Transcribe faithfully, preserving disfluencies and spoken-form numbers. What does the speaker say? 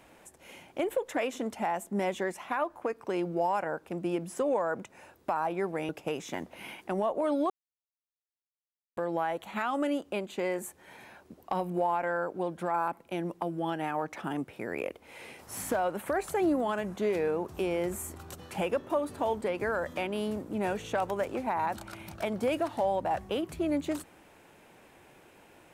Infiltration test measures how quickly water can be absorbed by your rain location. And what we're looking for, like how many inches of water will drop in a one hour time period. So the first thing you want to do is take a post hole digger or any, you know, shovel that you have and dig a hole about eighteen inches